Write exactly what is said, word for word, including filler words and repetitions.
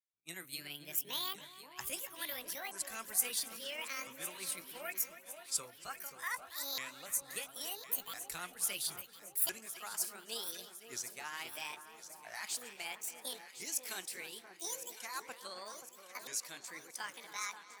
interviewing this man. I think you're going to enjoy this conversation here on Middle East Reports. So buckle up and let's get into that conversation. Sitting across from me is a guy that I actually met in his country, in the capital of his country. We're talking about